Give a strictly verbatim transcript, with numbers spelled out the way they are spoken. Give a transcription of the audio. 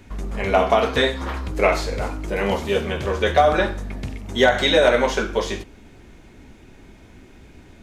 en la parte trasera. Tenemos diez metros de cable y aquí le daremos el positivo.